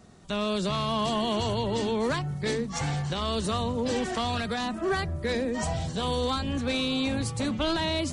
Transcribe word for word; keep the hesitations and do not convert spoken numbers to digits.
Those old records, those old phonograph records, the ones we used to play.